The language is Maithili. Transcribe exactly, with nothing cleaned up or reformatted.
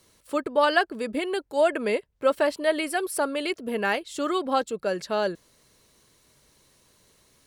फुटबॉलक विभिन्न कोडमे प्रोफेशनलिज्म सम्मिलित भेनाय शुरू भऽ चुकल छल।